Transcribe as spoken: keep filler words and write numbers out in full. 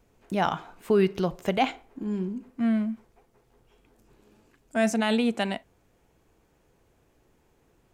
ja, få utlopp för det. Mm. Mm. Och en sån här liten